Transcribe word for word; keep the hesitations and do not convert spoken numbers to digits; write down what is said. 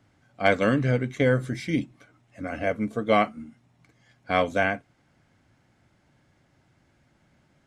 I learned how to care for sheep, and I haven't forgotten how that